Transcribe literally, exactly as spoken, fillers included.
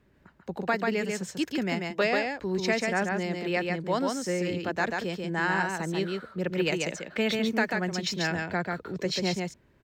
Покупать билеты со скидками, б. получать разные приятные бонусы и подарки на самих мероприятиях. Конечно, не так романтично, как уточнять